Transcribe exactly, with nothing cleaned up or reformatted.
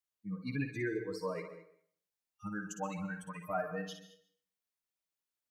you know, even a deer that was like one twenty, one twenty-five inch,